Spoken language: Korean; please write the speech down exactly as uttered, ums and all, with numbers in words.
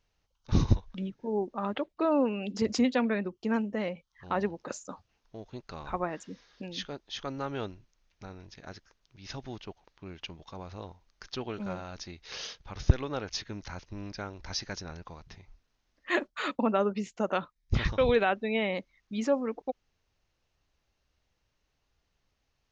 미국, 아, 조금 지- 진입장벽이 높긴 한데, 아직 어, 못 갔어. 어, 그러니까 가봐야지. 응, 시간 시간 나면 나는 이제 아직 미서부 쪽을 좀 못 가봐서 그쪽을 응. 가지 바르셀로나를 지금 당장 다시 가진 않을 것 같아. 어, 나도 비슷하다. 그럼 우리 나중에 미서부를 꼭